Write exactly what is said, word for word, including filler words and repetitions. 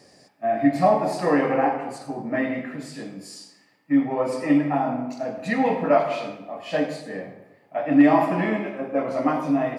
uh, who told the story of an actress called Mamie Christians, who was in um, a dual production of Shakespeare. Uh, in the afternoon, uh, there was a matinee